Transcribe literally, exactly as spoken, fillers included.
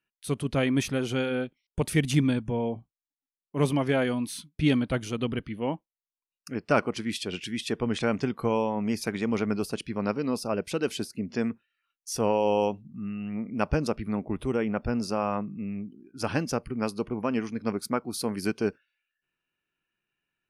co tutaj myślę, że potwierdzimy, bo rozmawiając pijemy także dobre piwo. Tak, oczywiście. Rzeczywiście pomyślałem tylko o miejscach, gdzie możemy dostać piwo na wynos, ale przede wszystkim tym, co napędza piwną kulturę i napędza, zachęca nas do próbowania różnych nowych smaków, są wizyty